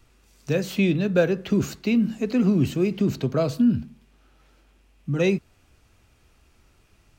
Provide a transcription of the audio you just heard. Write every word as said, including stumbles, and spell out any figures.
Det synet bare Tuftin etter huset i Tuftoplassen. Blei